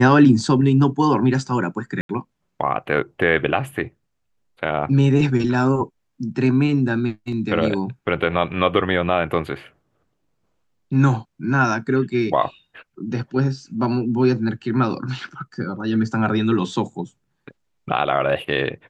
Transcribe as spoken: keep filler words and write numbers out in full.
ha dado el insomnio y no puedo dormir hasta ahora, ¿puedes creerlo? Ah, te, te desvelaste. O sea, Me he desvelado tremendamente, pero, amigo. pero entonces no, no has dormido nada entonces. No, nada, creo que Wow. después vamos, voy a tener que irme a dormir porque de verdad ya me están ardiendo los ojos. Nada, la verdad es que